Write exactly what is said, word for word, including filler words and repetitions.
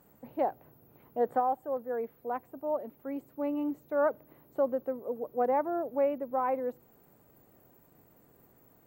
hip. It's also a very flexible and free swinging stirrup, so that the whatever way the rider is